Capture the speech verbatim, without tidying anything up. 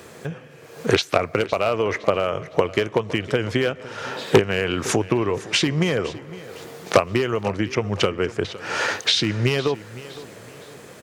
estar preparados para cualquier contingencia en el futuro, sin miedo. También lo hemos dicho muchas veces, sin miedo